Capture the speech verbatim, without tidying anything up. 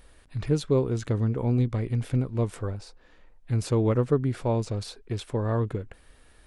and his will is governed only by infinite love for us, and so whatever befalls us is for our good.